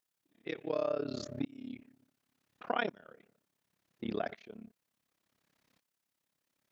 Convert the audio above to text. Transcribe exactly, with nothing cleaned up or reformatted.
it was the primary election